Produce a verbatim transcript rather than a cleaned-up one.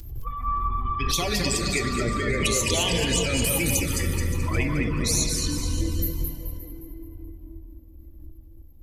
The challenge is to get Vibera to stand on his own feet by moves.